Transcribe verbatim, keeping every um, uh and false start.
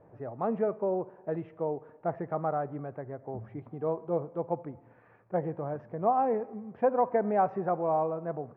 s jeho manželkou Eliškou, tak se kamarádíme tak jako všichni do, do, do kopy. Tak je to hezké. No a před rokem mi asi zavolal, nebo